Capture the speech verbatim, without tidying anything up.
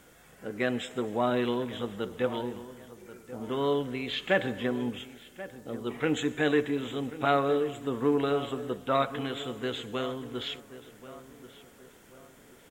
against the wiles of the devil and all the stratagems of the principalities and powers, the rulers of the darkness of this world, the